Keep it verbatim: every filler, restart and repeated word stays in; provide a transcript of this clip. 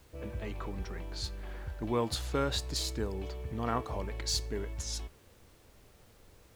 and Acorn Drinks, the world's first distilled, non-alcoholic spirits.